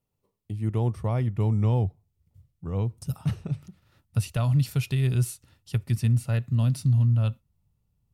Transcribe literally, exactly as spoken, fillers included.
If you don't try, you don't know, bro. So. Was ich da auch nicht verstehe, ist, ich habe gesehen, seit neunzehnhundert